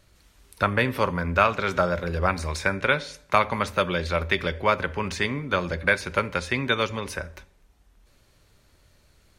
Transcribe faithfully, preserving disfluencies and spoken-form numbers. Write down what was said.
També informen d'altres dades rellevants dels centres, tal com estableix l'article quatre punt cinc del Decret setanta-cinc de dos mil set.